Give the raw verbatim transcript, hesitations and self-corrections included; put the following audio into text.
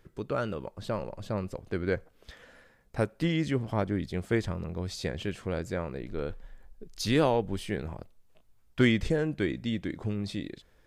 不断的往上往上走，对不对？他第一句话就已经非常能够显示出来这样的一个桀骜不驯哈，怼天怼地怼空气，